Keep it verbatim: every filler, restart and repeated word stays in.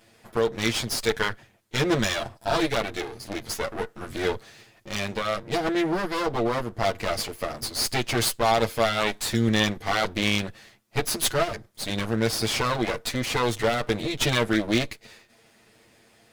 Broke Nation sticker in the mail. All you got to do is leave us that review. And, uh, yeah, I mean, we're available wherever podcasts are found. So Stitcher, Spotify, TuneIn, Podbean. Hit subscribe so you never miss the show. We got two shows dropping each and every week.